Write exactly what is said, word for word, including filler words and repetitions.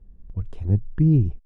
What can it be?